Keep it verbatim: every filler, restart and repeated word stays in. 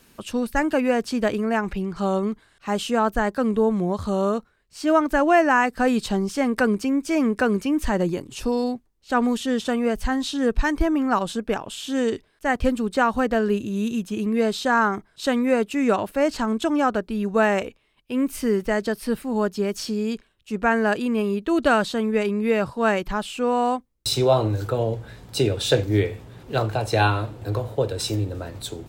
出三个乐器的音量平衡，还需要再更多磨合，希望在未来可以呈现更精进、更精彩的演出。校牧室圣乐参事潘天明老师表示，在天主教会的礼仪以及音乐上，圣乐具有非常重要的地位，因此在这次复活节期举办了一年一度的圣乐音乐会。他说，希望能够借由圣乐让大家能够获得心灵的满足，